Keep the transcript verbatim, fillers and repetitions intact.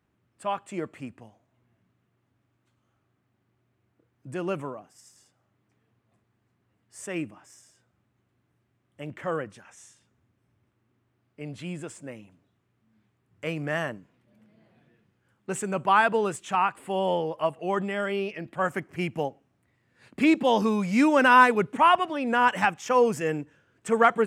Talk to your people. Deliver us. Save us. Encourage us. In Jesus' name, amen. Listen, the Bible is chock full of ordinary and perfect people. People who you and I would probably not have chosen to represent